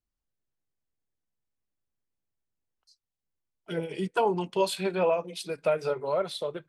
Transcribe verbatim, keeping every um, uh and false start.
É, então, não posso revelar muitos detalhes agora, só